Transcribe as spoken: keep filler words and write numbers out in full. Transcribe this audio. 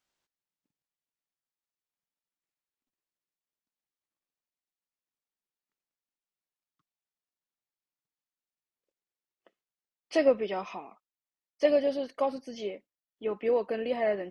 这个比较好，这个就是告诉自己有比我更厉害的人